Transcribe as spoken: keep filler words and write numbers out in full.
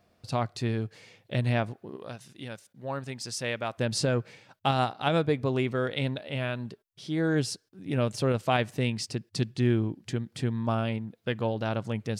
talk to and have uh, you know warm things to say about them. So uh, I'm a big believer, and and here's you know sort of five things to to do to to mine the gold out of LinkedIn.